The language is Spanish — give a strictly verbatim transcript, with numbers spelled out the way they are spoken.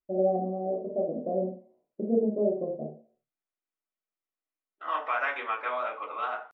¿verdad? No me había puesto a pensar en ese tipo de cosas. No, pará que me acabo de acordar.